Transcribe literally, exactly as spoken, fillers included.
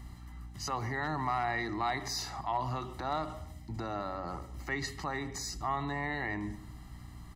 So here are my lights all hooked up, the face plates on there, and